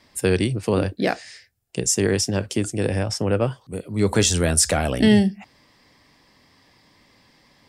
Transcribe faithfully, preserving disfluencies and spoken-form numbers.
thirty before they yeah. get serious and have kids and get a house and whatever. Your question's around scaling. Mm.